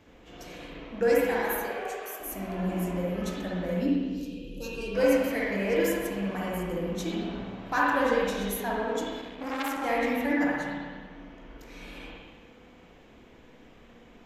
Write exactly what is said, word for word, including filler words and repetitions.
dois farmacêuticos, sendo um residente também, dois enfermeiros, sendo uma residente, quatro agentes de saúde e um auxiliar de enfermagem.